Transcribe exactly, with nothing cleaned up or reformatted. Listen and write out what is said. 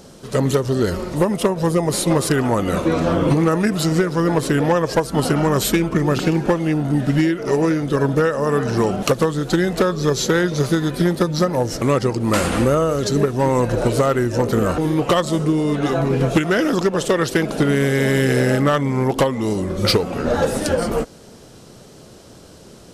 Estamos a fazer. Vamos só fazer uma, uma cerimônia. No Namíbia, se quiser fazer uma cerimônia, faço uma cerimônia simples, mas que não pode me impedir ou interromper a hora do jogo. catorze e trinta, dezesseis, dezessete e trinta, dezenove. Não é jogo de meio. Mas eles vão repousar e vão treinar. No caso do, do, do primeiro, as equipas todas têm que treinar no local do, do jogo.